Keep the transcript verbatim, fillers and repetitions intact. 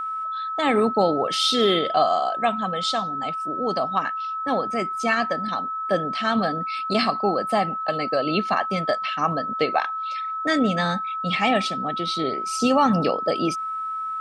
那如果我是呃让他们上门来服务的话，那我在家等他等他们也好过我在呃那个理发店等他们，对吧？那你呢？你还有什么就是希望有的意思？